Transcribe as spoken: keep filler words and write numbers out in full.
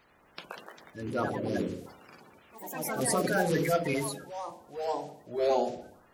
And W. And sometimes the guppies will, will